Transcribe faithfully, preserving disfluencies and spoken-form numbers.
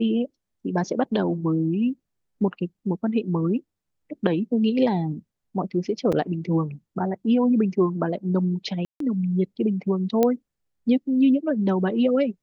đi ấy, thì bà sẽ bắt đầu với một cái một quan hệ mới. Lúc đấy tôi nghĩ là mọi thứ sẽ trở lại bình thường, bà lại yêu như bình thường, bà lại nồng cháy nồng nhiệt như bình thường thôi, như như những lần đầu bà yêu ấy.